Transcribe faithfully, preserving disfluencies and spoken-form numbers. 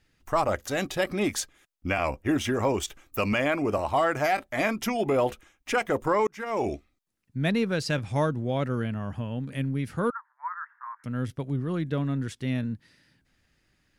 products, and techniques. Now, here's your host, the man with a hard hat and tool belt, Check-A-Pro Joe. Many of us have hard water in our home, and we've heard of water softeners, but we really don't understand